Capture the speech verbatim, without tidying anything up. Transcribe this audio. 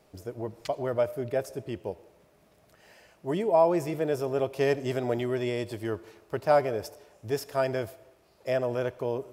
that whereby food gets to people. Were you always, even as a little kid, even when you were the age of your protagonist, this kind of analytical